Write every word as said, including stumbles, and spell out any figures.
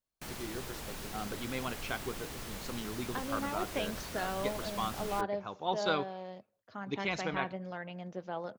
to get your perspective on, but you may want to check with it, you know, some of your legal I mean, department I would about think this. Uh, so. Get response. And a I'm sure lot could of help. Also, the the context I Cancer have in learning and development